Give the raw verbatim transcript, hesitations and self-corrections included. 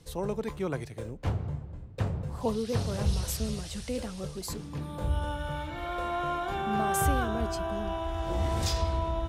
মাছৰ লগতে কিয় লাগি থাকেনো সৰুৰে পৰা মাছৰ মাজতে ডাঙৰ হৈছো মাছে আমাৰ জীৱন